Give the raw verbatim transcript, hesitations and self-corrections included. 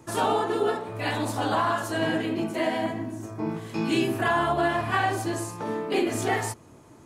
Zo doen we, krijg ons glazen in die tent. Die vrouwenhuisjes binnen slechts